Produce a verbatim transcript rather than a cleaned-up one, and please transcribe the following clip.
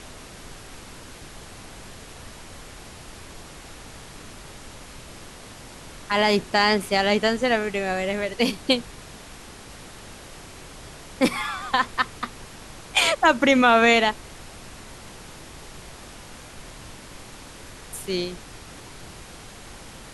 A la distancia, a la distancia la primavera es verde. La primavera, sí.